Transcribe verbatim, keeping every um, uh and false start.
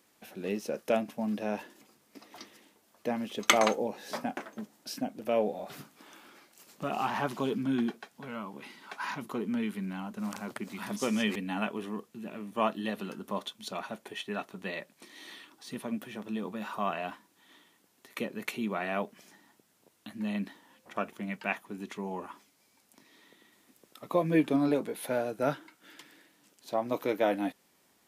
is I don't want to damage the bolt or snap snap the bolt off. But I have got it move. Where are we? I have got it moving now. I don't know how good you can I have got it moving now. That was right level at the bottom, so I have pushed it up a bit. I'll see if I can push up a little bit higher to get the keyway out, and then try to bring it back with the drawer. I got moved on a little bit further, so I'm not going to go now.